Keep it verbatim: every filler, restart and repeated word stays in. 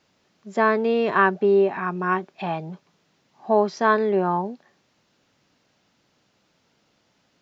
Zainal Abidin Ahmad and Hossan Leong